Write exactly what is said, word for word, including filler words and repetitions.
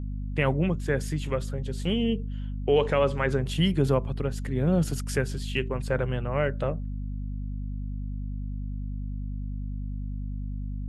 Tem alguma que você assiste bastante assim? Ou aquelas mais antigas, ou a Patroa das Crianças, que você assistia quando você era menor e tal?